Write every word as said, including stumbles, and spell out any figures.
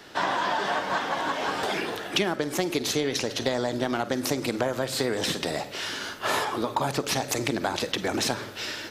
Do you know, I've been thinking seriously today, Lane Demon, I've been thinking very, very serious today. I got quite upset thinking about it, to be honest. I,